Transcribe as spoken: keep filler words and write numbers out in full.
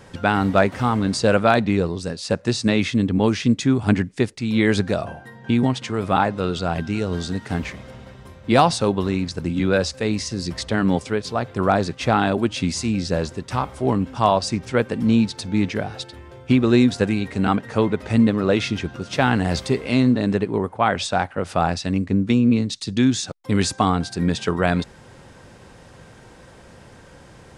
Bound by a common set of ideals that set this nation into motion two hundred fifty years ago, he wants to revive those ideals in the country. He also believes that the U S faces external threats like the rise of China, which he sees as the top foreign policy threat that needs to be addressed. He believes that the economic codependent relationship with China has to end and that it will require sacrifice and inconvenience to do so. In response to Mister Ram's